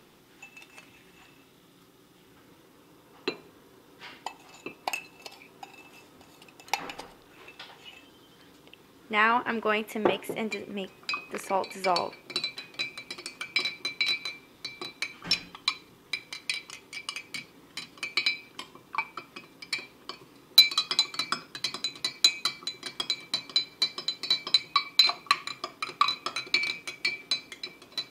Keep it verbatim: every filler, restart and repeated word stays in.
Now I'm going to mix and make the salt dissolve.